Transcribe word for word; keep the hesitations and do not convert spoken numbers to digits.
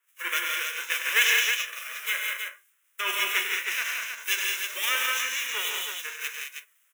Pretty much just the definition right there. So we can test this one single statistic